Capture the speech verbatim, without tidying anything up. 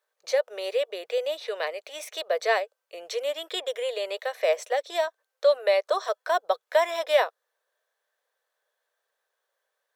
जब मेरे बेटे ने ह्यूमैनिटीज की बजाय इंजीनियरिंग की डिग्री लेने का फैसला किया तो मैं तो हक्का बक्का रह गया।